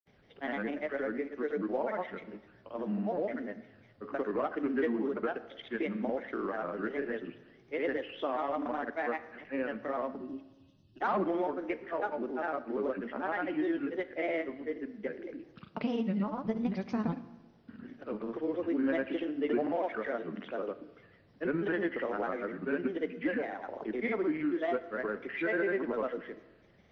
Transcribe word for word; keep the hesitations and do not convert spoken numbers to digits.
and an extra revolution of a moment, because what can do with that skin moisturizer it is solemn like that and problems. Now we want to get caught without blood, and I use it every day. Okay, then all the next trouble. Of course, we mentioned the moisturizer and stuff. Then the neutralizer, then the gel. If you ever use that for a shade lotion,